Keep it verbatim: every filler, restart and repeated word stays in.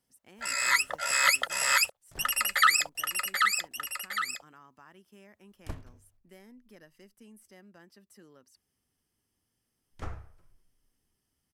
And stop by saving thirty-three percent with Prime on all body care and candles. Then get a fifteen stem bunch of tulips